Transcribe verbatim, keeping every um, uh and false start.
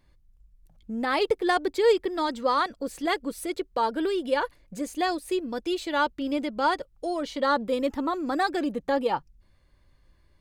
Night club च इक नौजोआन उसलै गुस्से च पागल होई गेआ जिसलै उस्सी मती शराब पीने दे बाद होर शराब देने थमां मना करी दित्ता गेआ।